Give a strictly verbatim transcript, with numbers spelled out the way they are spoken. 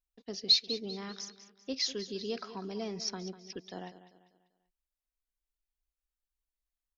پزشکی بی‌نقص یک سوگیری کامل انسانی وجود دارد.